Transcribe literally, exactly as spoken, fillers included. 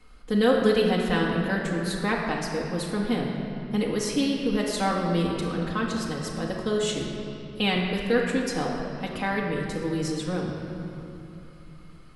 The note Liddy had found in Gertrude's scrap basket was from him, and it was he who had startled me into unconsciousness by the clothes chute, and, with Gertrude's help, had carried me to Louise's room.